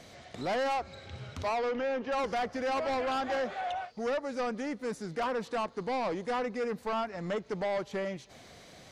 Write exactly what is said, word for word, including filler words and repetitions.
Layup. Follow him in, Joe. Back to the elbow, Ronde. Whoever's on defense has got to stop the ball. You got to get in front and make the ball change.